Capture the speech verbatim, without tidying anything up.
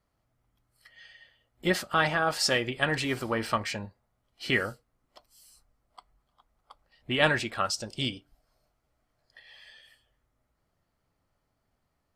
If I have, say, the energy of the wave function here, the energy constant, E,